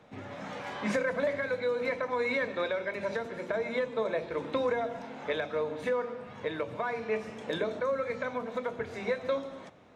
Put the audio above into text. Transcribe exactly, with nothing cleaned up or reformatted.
Y se refleja lo que hoy día estamos viviendo, en la organización que se está viviendo, en la estructura, en la producción, en los bailes, en lo, todo lo que estamos nosotros persiguiendo.